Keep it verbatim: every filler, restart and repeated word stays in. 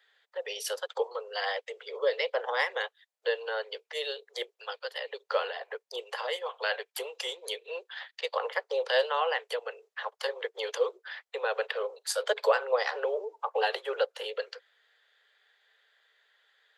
Tại vì sở thích của mình là tìm hiểu về nét văn hóa mà, nên ờ, những cái dịp mà có thể được gọi là được nhìn thấy hoặc là được chứng kiến những cái khoảnh khắc như thế nó làm cho mình học thêm được nhiều thứ. Nhưng mà bình thường sở thích của anh ngoài ăn uống hoặc là đi du lịch thì bình thường